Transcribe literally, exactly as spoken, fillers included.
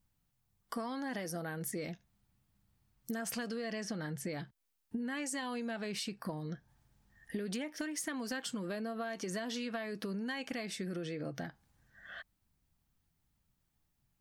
Kón rezonancie. Nasleduje rezonancia. Najzaujímavejší kón. Ľudia, ktorí sa mu začnú venovať, zažívajú tú najkrajšiu hru života.